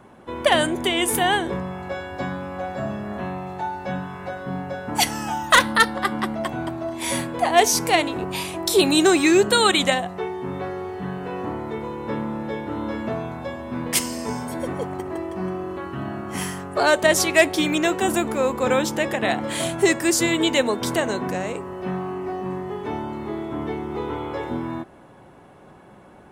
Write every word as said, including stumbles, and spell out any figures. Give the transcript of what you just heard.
探偵さん確かに君の言う通りだ。私が君の家族を殺したから復讐にでも来たのかい？